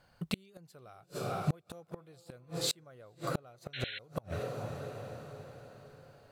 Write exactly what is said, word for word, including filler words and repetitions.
T ओनसोला मध्य प्रदेशजों सिमायाव खोला सानजायाव दं।